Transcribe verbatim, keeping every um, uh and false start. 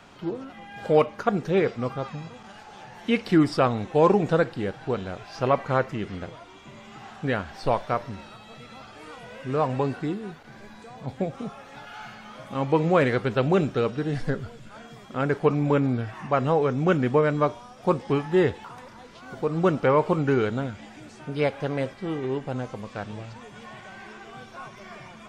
ตัวโหดขั้นเทพเนาะครับอีคิวสั่งพอรุ่งธนเกียรติควรแล้วสลับคาทีมแล้วเนี่ยสอกกับเรื่องเบิ้งตีเอาเบิ้งมวยนี่ก็เป็นตะมึนเติบอยู่ดิอันนี้คนมึนบ้านเฮาเอิ้นมึนนี่บ่แม่นว่าคนปึกดิคนมึนแปลว่าคนเดือดนะแยกทำไมสู้คณะกรรมการว่า